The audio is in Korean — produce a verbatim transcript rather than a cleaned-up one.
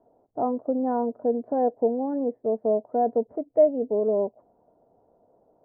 난 그냥 근처에 공원이 있어서 그래도 풀떼기 보러